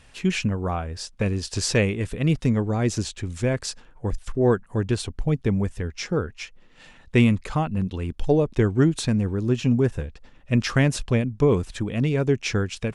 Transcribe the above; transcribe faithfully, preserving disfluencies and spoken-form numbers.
persecution arise, that is to say, if anything arises to vex or thwart or disappoint them with their church, they incontinently pull up their roots and their religion with it, and transplant both to any other church that